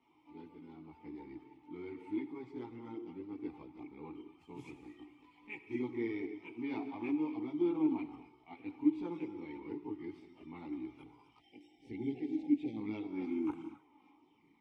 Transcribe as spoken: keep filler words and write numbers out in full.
No hay que nada más que añadir. Lo del fleco ese arriba también me hacía falta, pero bueno, somos perfectos. Digo que, mira, hablando, hablando de romano, escucha lo que te traigo, ¿eh? Porque es maravilloso. Seguro que has escuchado hablar del,